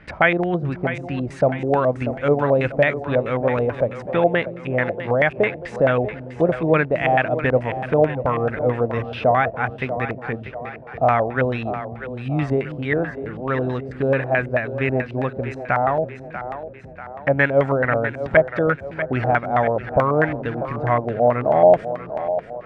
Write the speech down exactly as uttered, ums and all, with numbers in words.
titles, we can see some more of these overlay effects. We have overlay effects filmic and graphic. So what if we wanted to add a bit of a film burn over this shot? I think that it could uh, really use it here. It really looks good. It has that vintage look and style. And then over in our inspector, we have our burn that we can toggle on and off.